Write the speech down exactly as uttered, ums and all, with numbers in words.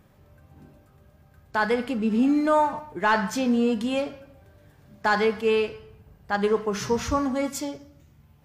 তাদেরকে বিভিন্ন রাজ্যে নিয়ে গিয়ে তাদেরকে তাদের ওপর শোষণ হয়েছে,